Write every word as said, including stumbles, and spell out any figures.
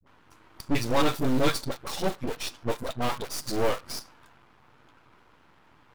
He's one of the most accomplished of the artist's works.